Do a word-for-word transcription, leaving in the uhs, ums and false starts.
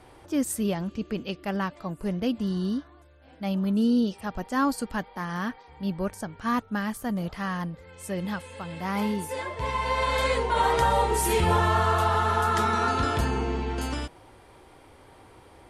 ชื่อเสียงที่เป็นเอกลักษณ์ของเพิ่นได้ดีในมื้อนี้ข้าพเจ้าสุภัตตามีบทสัมภาษณ์มาเสนอทานเสิญรับฟังได้